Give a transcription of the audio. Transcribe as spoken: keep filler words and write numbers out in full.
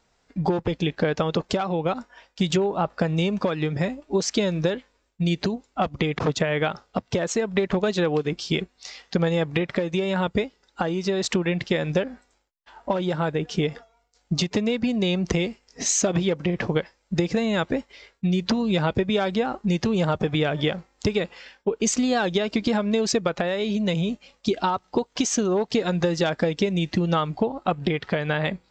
गो पे क्लिक करता हूँ तो क्या होगा कि जो आपका नेम कॉलम है उसके अंदर नीतू अपडेट हो जाएगा। अब कैसे अपडेट होगा जरा वो देखिए। तो मैंने अपडेट कर दिया यहाँ पे, आइए जरा स्टूडेंट के अंदर, और यहाँ देखिए जितने भी नेम थे सभी अपडेट हो गए। देख रहे हैं यहाँ पे नीतू यहाँ पे भी आ गया, नीतू यहाँ पे भी आ गया। ठीक है, वो इसलिए आ गया क्योंकि हमने उसे बताया ही नहीं कि आपको किस रो के अंदर जा कर के नीतू नाम को अपडेट करना है।